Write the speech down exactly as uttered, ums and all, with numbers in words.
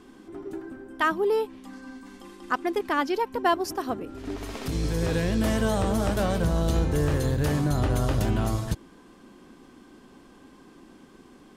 তাহলে আপনাদের কাজের একটা ব্যবস্থা হবে।